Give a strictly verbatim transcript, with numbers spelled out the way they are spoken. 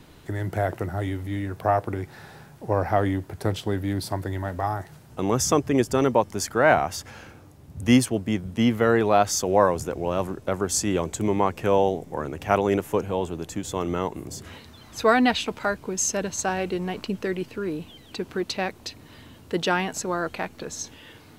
an impact on how you view your property or how you potentially view something you might buy. Unless something is done about this grass, these will be the very last saguaros that we'll ever, ever see on Tumamoc Hill or in the Catalina foothills or the Tucson Mountains. Saguaro National Park was set aside in nineteen thirty-three to protect the giant saguaro cactus.